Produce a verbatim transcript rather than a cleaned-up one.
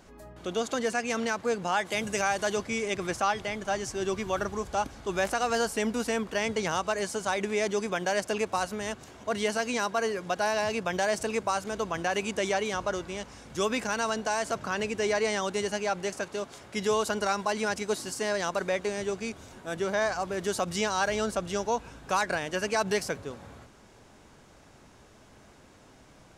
तो दोस्तों जैसा कि हमने आपको एक बाहर टेंट दिखाया था जो कि एक विशाल टेंट था जिस जो कि वाटरप्रूफ था, तो वैसा का वैसा सेम टू सेम टेंट यहाँ पर इस साइड भी है जो कि भंडारा स्थल के पास में है। और जैसा कि यहाँ पर बताया गया है कि भंडारा स्थल के पास में तो भंडारे की तैयारी यहाँ पर होती है, जो भी खाना बनता है सब खाने की तैयारियाँ यहाँ होती हैं। जैसा कि आप देख सकते हो कि जो संत रामपाल जी वहाँ के कुछ शिष्य हैं यहाँ पर बैठे हुए हैं जो कि जो है अब जो सब्जियाँ आ रही हैं उन सब्जियों को काट रहे हैं, जैसा कि आप देख सकते हो।